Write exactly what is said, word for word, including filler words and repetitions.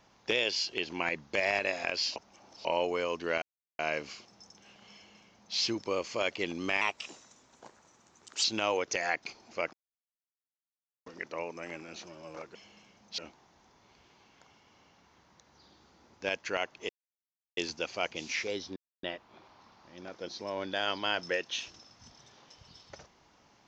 This is my badass all-wheel drive super fucking Mack snow attack. Fuck. Get the whole thing in this one. So that truck is the fucking Chesnet. Ain't nothing slowing down my bitch.